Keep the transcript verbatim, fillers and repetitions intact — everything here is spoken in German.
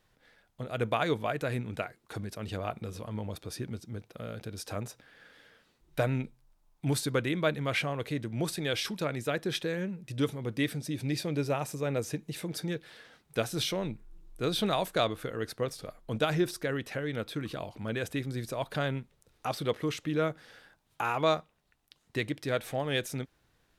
Und Adebayo weiterhin, und da können wir jetzt auch nicht erwarten, dass es auf einmal was passiert mit, mit äh, der Distanz, dann musst du bei den beiden immer schauen, okay, du musst den ja Shooter an die Seite stellen, die dürfen aber defensiv nicht so ein Desaster sein, dass es hinten nicht funktioniert. Das ist schon, das ist schon eine Aufgabe für Erik Spoelstra. Und da hilft Scary Terry natürlich auch. Ich meine, der ist defensiv jetzt auch kein absoluter Plusspieler, aber der gibt dir halt vorne jetzt eine